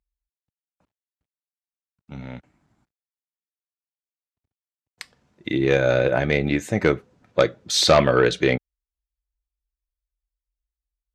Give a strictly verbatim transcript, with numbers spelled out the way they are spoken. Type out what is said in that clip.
Hmm. Yeah, I mean, you think of like summer as being